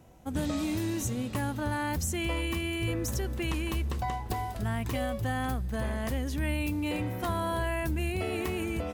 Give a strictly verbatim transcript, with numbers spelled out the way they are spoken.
The music of life seems to be like a bell that is ringing for